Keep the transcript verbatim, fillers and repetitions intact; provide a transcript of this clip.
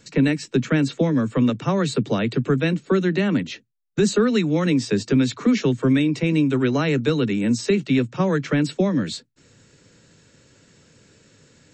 Connects the transformer from the power supply to prevent further damage. This early warning system is crucial for maintaining the reliability and safety of power transformers.